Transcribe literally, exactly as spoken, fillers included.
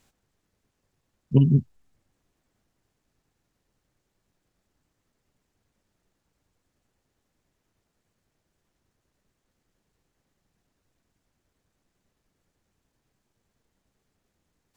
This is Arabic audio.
م-